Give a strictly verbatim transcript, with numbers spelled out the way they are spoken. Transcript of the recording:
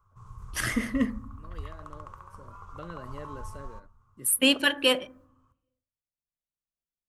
No, ya no. O sea, van a dañar la saga. Es- Sí, porque